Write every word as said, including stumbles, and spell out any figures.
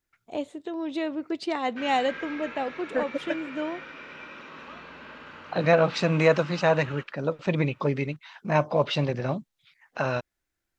ऐसे तो मुझे अभी कुछ याद नहीं आ रहा, तुम बताओ, कुछ ऑप्शंस दो। अगर ऑप्शन दिया तो फिर शायद क्विट कर लो, फिर भी नहीं, कोई भी नहीं, मैं आपको ऑप्शन दे देता हूँ।